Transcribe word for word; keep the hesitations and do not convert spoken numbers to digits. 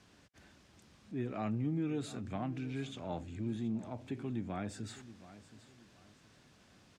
There are numerous advantages of using optical devices.